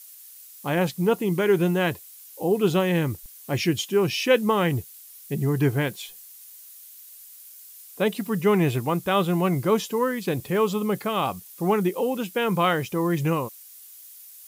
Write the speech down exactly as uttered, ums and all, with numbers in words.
I ask nothing better than that, old as I am, I should still shed mine in your defense. Thank you for joining us at one thousand one Ghost Stories and Tales of the Macabre for one of the oldest vampire stories known.